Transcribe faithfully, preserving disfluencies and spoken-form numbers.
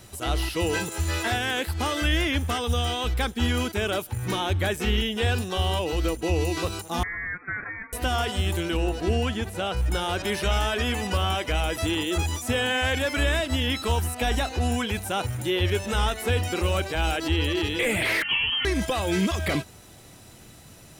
За шум, эх, полным-полно компьютеров, в магазине ноутбук. А стоит, любуется, набежали в магазин. Серебряниковская улица, девятнадцать дробь один. Эх, полно компьютеров.